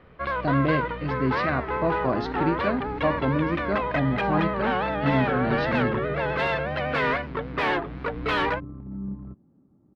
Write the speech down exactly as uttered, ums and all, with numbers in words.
També es deixà poca escrita, poca música homofònica en el Renaixement.